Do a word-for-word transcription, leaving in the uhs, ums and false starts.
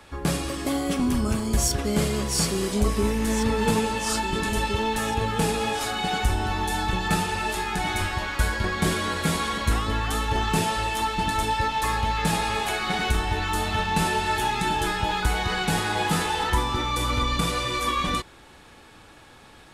É uma espécie de doce,